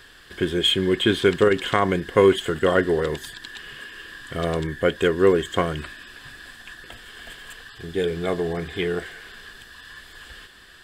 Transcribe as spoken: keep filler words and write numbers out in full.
position, which is a very common pose for gargoyles, um, but they're really fun. And get another one here.